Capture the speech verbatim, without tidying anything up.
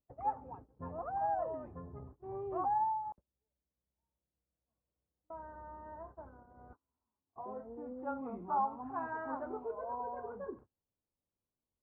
Ôi, chưa chân mình xong ha.